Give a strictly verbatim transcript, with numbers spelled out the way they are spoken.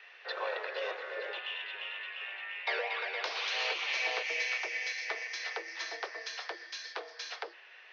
It's going to begin.